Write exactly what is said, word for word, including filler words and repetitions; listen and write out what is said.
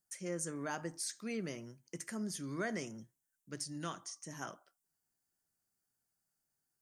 hears a rabbit screaming, it comes running, but not to help.